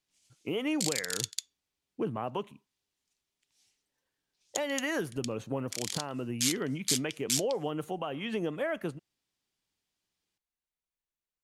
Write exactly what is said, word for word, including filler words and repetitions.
anywhere with MyBookie. And it is the most wonderful time of the year, and you can make it more wonderful by using America's